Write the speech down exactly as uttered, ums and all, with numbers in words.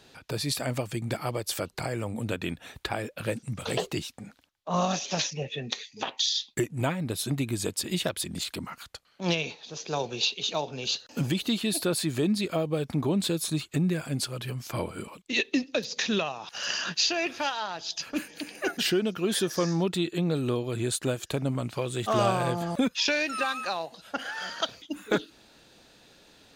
Das ist einfach wegen der Arbeitsverteilung unter den Teilrentenberechtigten. Oh, was ist das denn für ein Quatsch? Äh, nein, das sind die Gesetze. Ich habe sie nicht gemacht. Nee, das glaube ich. Ich auch nicht. Wichtig ist, dass Sie, wenn Sie arbeiten, grundsätzlich N D R eins Radio M V hören. Ja, ist klar. Schön verarscht. Schöne Grüße von Mutti Ingelore. Hier ist Live Tennemann, Vorsicht, oh, live. Schönen Dank auch.